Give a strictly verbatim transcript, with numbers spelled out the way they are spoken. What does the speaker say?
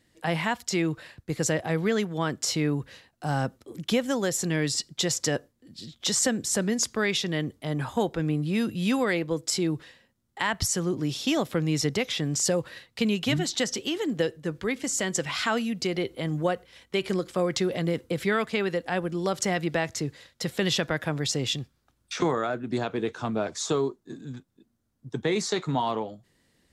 I have to, because I, I really want to uh, give the listeners just a, just some some inspiration and, and hope. I mean, you you were able to absolutely heal from these addictions. So can you give mm-hmm. us just even the, the briefest sense of how you did it and what they can look forward to? And if, if you're okay with it, I would love to have you back to to finish up our conversation. Sure, I'd be happy to come back. So th- the basic model